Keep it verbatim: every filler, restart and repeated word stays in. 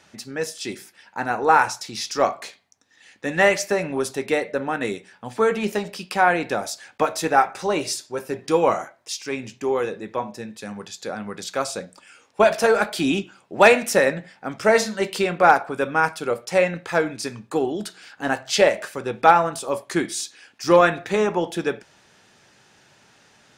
into mischief, and at last he struck. The next thing was to get the money, and where do you think he carried us but to that place with the door, the strange door that they bumped into and were, dis and were discussing. Whipped out a key, went in, and presently came back with a matter of ten pounds in gold and a cheque for the balance of coots, drawing payable to the